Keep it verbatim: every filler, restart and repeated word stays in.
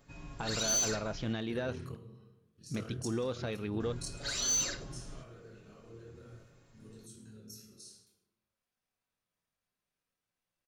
al ra a la racionalidad meticulosa y rigurosa.